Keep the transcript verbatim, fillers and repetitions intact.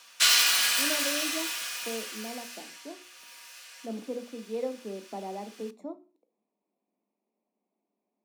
Una de ellas fue la lactancia. Las mujeres creyeron que para dar pecho